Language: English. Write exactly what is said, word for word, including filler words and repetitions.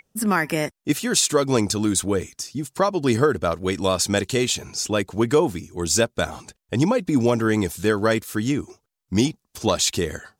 Market. If you're struggling to lose weight, you've probably heard about weight loss medications like Wegovy or Zepbound, and you might be wondering if they're right for you. Meet PlushCare,